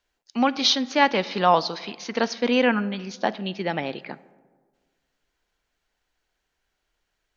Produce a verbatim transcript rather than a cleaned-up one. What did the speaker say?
Molti scienziati e filosofi si trasferirono negli Stati Uniti d'America.